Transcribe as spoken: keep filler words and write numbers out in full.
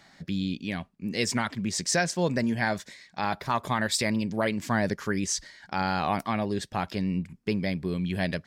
be, you know, it's not going to be successful. And then you have uh, Kyle Connor standing in, right in front of the crease uh, on, on a loose puck, and bing, bang, boom, you end up